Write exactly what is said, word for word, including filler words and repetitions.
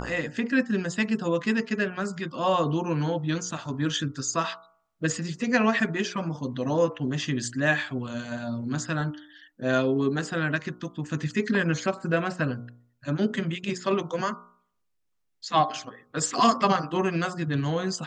آه، فكرة المساجد هو كده كده المسجد اه دوره ان هو بينصح وبيرشد الصح. بس تفتكر واحد بيشرب مخدرات وماشي بسلاح و- ومثلا آه، ومثلا راكب توك توك، فتفتكر ان الشخص ده مثلا ممكن بيجي يصلي الجمعة؟ صعب شوية. بس اه طبعا دور المسجد ان هو ينصح